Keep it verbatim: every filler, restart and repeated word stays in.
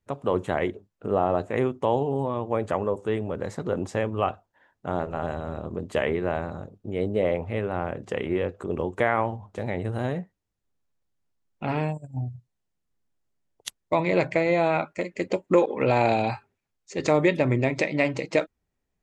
tốc độ chạy là là cái yếu tố quan trọng đầu tiên mà để xác định xem là à, là mình chạy là nhẹ nhàng hay là chạy cường độ cao chẳng hạn như thế. À, có nghĩa là cái à, cái cái tốc độ là sẽ cho biết là mình đang chạy nhanh chạy chậm.